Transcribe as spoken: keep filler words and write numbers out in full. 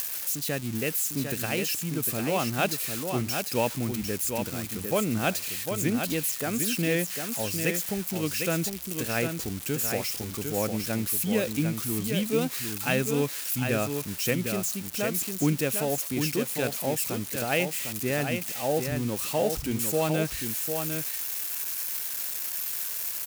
ja die letzten ja die drei letzten Spiele drei verloren Spiele hat verloren und hat Dortmund und die letzten Dortmund drei die gewonnen letzten hat, gewonnen sind hat, jetzt ganz sind schnell jetzt ganz aus sechs Punkten Rückstand Punkten drei Punkte Vorsprung geworden. Rang vier inklusive, also wieder ein Champions League Platz und der VfB Stuttgart auf Rang drei, der liegt auch nur noch hauchdünn vorne.